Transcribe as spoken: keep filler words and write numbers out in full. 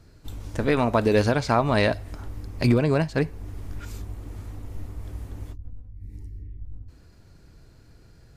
Tapi emang pada dasarnya sama ya. Eh gimana gimana? Sorry.